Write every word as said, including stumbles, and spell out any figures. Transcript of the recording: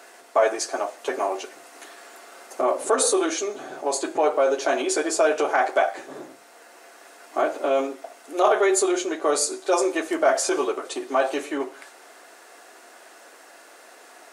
by this kind of technology. Uh, first solution was deployed by the Chinese. They decided to hack back. Right? Um, not a great solution because it doesn't give you back civil liberty. It might give you